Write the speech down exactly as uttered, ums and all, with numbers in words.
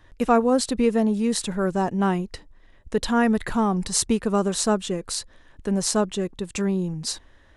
If I was to be of any use to her that night, the time had come to speak of other subjects than the subject of dreams.